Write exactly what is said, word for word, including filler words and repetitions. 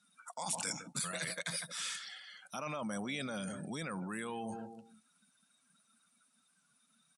often. Right. I don't know, man. We in a we in a real